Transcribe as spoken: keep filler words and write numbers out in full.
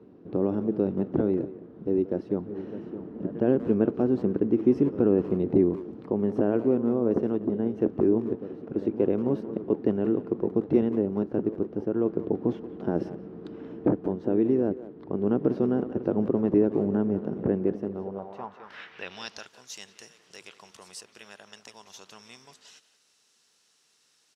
en todos los ámbitos de nuestra vida. Dedicación. Dar el primer paso siempre es difícil, pero definitivo. Comenzar algo de nuevo a veces nos llena de incertidumbre, pero si queremos obtener lo que pocos tienen, debemos estar dispuestos a hacer lo que pocos hacen. Responsabilidad. Cuando una persona está comprometida con una meta, rendirse no es una opción. Debemos estar conscientes de que el compromiso es primeramente con nosotros mismos